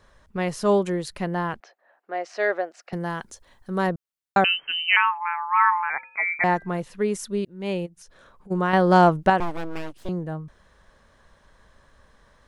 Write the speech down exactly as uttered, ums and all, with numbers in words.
My soldiers cannot, my servants cannot, and my back my three sweet maids, whom I love better than my kingdom.